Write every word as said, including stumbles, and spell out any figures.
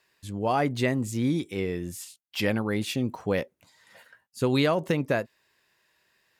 Why Gen Z is Generation Quit. So we all think that